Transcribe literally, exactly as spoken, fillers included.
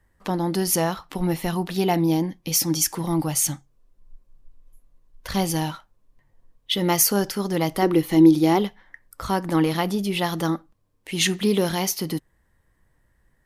pendant deux heures pour me faire oublier la mienne et son discours angoissant. treize heures. Je m'assois autour de la table familiale, croque dans les radis du jardin, puis j'oublie le reste de